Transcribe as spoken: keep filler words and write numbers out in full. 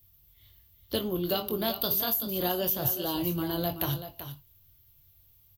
तर मुलगा पुन्हा तसाच निरागस असला आणि म्हणाला, टाक टाक.